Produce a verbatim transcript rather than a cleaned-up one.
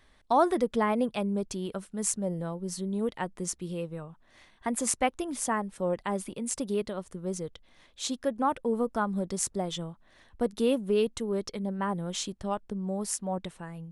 All the declining enmity of Miss Milner was renewed at this behaviour, and suspecting Sandford as the instigator of the visit, she could not overcome her displeasure, but gave way to it in a manner she thought the most mortifying.